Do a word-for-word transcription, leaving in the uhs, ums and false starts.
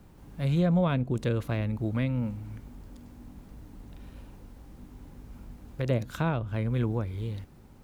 ไอ้เหี้ยเมื่อวานกูเจอแฟนกูแม่งไปแดกข้าวใครก็ไม่รู้ไอ้เหี้ย